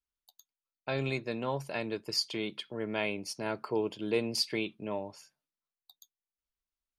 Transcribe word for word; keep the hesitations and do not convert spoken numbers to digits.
Only the north end of the street remains, now called Lynn Street North.